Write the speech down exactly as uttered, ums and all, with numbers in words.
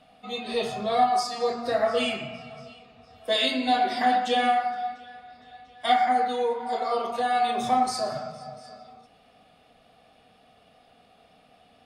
بالإخلاص والتعظيم، فإن الحج أحد الأركان الخمسة